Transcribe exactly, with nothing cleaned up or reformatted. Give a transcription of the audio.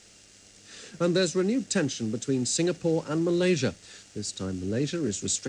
And there's renewed tension between Singapore and Malaysia. This time Malaysia is restricting